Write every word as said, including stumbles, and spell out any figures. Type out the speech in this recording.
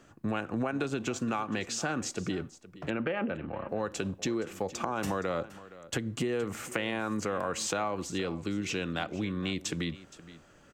When when does it just not make sense to be in a band anymore, or to do it full time, or to to give fans or ourselves the illusion that we need to be